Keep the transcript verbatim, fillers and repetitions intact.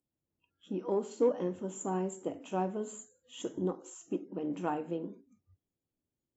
He also emphasized that drivers should not speed when driving.